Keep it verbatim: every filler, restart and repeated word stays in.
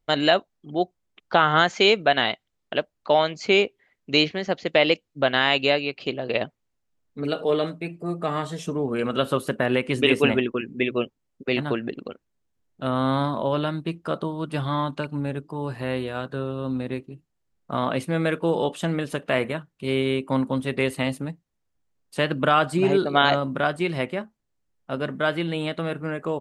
मतलब वो कहाँ से बना है, मतलब कौन से देश में सबसे पहले बनाया गया या खेला गया। मतलब ओलंपिक कहाँ से शुरू हुए, मतलब सबसे पहले किस देश बिल्कुल ने, बिल्कुल बिल्कुल है ना। बिल्कुल बिल्कुल। अ, ओलंपिक का तो जहाँ तक मेरे को है याद, मेरे की अ, इसमें मेरे को ऑप्शन मिल सकता है क्या कि कौन कौन से देश हैं इसमें। शायद भाई ब्राजील, तुम्हारे, अ, ब्राजील है क्या। अगर ब्राजील नहीं है तो मेरे को मेरे को